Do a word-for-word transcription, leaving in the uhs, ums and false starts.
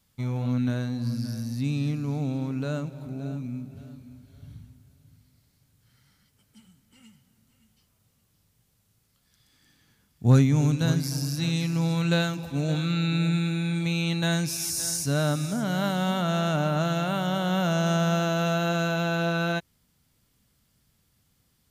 ينزل لكم وينزل لكم من السماء